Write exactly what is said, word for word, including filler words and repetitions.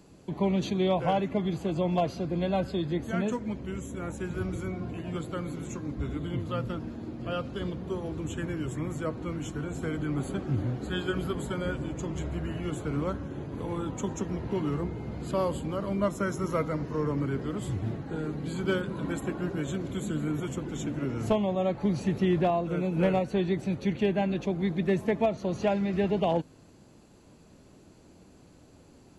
konuşuluyor. Harika bir sezon başladı. Neler söyleyeceksiniz? Yani çok mutluyuz. Yani seyircilerimizin ilgi göstermesi bizi çok mutlu ediyor. Benim zaten hayatta en mutlu olduğum şey ne diyorsanız yaptığım işlerin seyredilmesi. Hı hı. Seyircilerimiz de bu sene çok ciddi bir ilgi gösteriyorlar. Çok çok mutlu oluyorum. Sağ olsunlar. Onlar sayesinde zaten bu programları yapıyoruz. Hı hı. Bizi de destekledikleri için bütün seyircilerimize çok teşekkür ederim. Son olarak Cool City'yi de aldınız. Evet, Neler evet. söyleyeceksiniz? Türkiye'den de çok büyük bir destek var. Sosyal medyada da aldınız.